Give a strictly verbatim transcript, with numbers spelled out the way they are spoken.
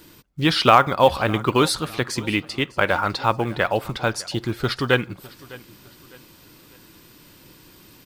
Wir schlagen auch eine größere Flexibilität bei der Handhabung der Aufenthaltstitel für Studenten vor.